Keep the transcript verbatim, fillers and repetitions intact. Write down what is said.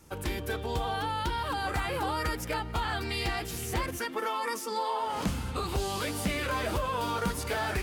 Ти тепло, Райгородська пам'ять в серце проросло. Вулиці Райгородська.